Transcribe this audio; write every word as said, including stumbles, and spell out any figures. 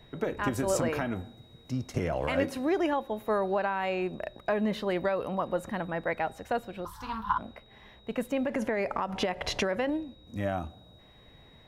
I bet it gives it some kind of detail, right? And it's really helpful for what I initially wrote and what was kind of my breakout success, which was steampunk. Because steampunk is very object driven. Yeah.